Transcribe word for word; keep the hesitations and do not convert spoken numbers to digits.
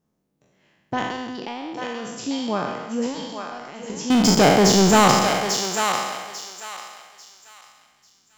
But in the end, it was teamwork. You have to work as a team to get this result.